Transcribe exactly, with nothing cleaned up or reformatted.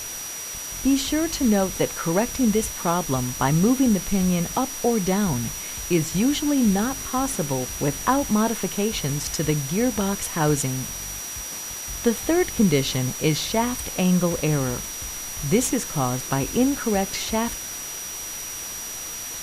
Be sure to note that correcting this problem by moving the pinion up or down is usually not possible without modifications to the gearbox housing. The third condition is shaft angle error. This is caused by incorrect shaft